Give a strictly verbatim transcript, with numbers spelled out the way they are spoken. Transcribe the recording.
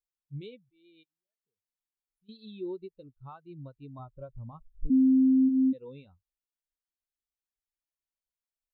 में बे एरिया च सीईओ दी तनखाह दी मती मात्रा थमां रोइयां।